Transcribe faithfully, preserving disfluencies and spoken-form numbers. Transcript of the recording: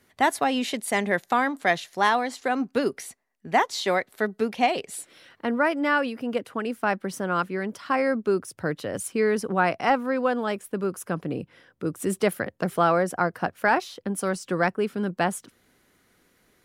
That's why you should send her farm-fresh flowers from Bouqs. That's short for bouquets. And right now, you can get twenty-five percent off your entire Bouqs purchase. Here's why everyone likes the Bouqs company. Bouqs is different. Their flowers are cut fresh and sourced directly from the best